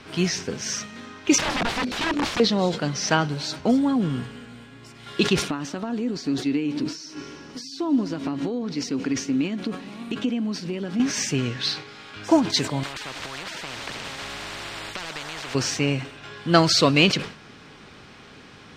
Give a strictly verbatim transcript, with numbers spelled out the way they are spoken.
conquistas, que seus objetivos sejam alcançados um a um e que faça valer os seus direitos. Somos a favor de seu crescimento e queremos vê-la vencer. Conte com nosso apoio sempre. Parabenizo você, não somente